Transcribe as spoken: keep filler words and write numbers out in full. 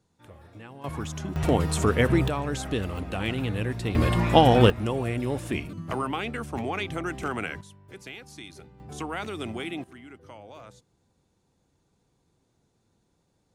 Now offers two points for every dollar spent on dining and entertainment, all at no annual fee. A reminder from one eight hundred Terminix. It's ant season, so rather than waiting for you to call us,